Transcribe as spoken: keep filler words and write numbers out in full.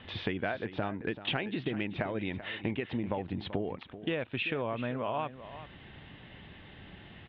to see that. It's um, it changes their mentality and, and gets them involved in sport. Yeah, for sure. I mean, well, I've